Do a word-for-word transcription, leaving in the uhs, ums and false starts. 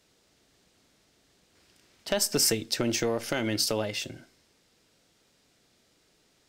Test the seat to ensure a firm installation.